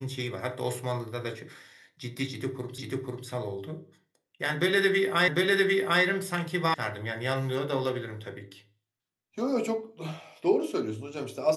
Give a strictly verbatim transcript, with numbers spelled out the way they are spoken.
şeyi var. Hatta Osmanlı'da da ciddi ciddi kurum, ciddi kurumsal oldu. Yani böyle de bir böyle de bir ayrım sanki vardı. Yani yanılıyor da olabilirim tabii ki. Yo, yo, çok doğru söylüyorsun hocam. İşte